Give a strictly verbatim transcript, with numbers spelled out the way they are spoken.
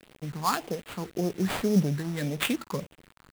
грати, усюди, де є нечітко,